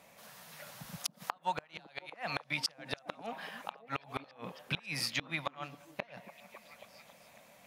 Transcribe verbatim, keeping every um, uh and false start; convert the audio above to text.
अब वो घड़ी आ गई है, मैं पीछे हट जाता हूँ, आप लोग प्लीज जो भी वन ऑन